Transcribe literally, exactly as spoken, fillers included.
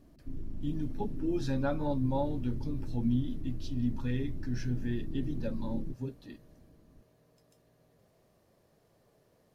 Il nous propose un amendement de compromis équilibré que je vais évidemment voter.